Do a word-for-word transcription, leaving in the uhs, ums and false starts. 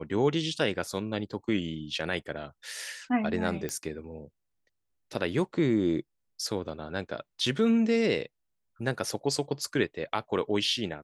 料理自体がそんなに得意じゃないから、はいはい。あれなんですけれども、ただよく、そうだな、なんか自分で、なんかそこそこ作れて、あ、これ美味しいなっ